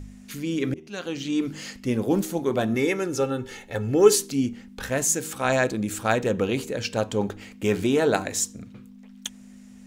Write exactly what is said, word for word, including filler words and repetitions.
wie im Hitlerregime den Rundfunk übernehmen, sondern er muss die Pressefreiheit und die Freiheit der Berichterstattung gewährleisten.